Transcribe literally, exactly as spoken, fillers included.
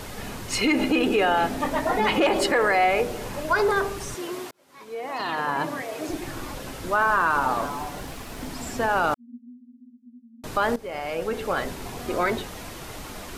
to the uh, manta ray. Why not sing? Yeah. Wow. So, fun day. Which one? The orange?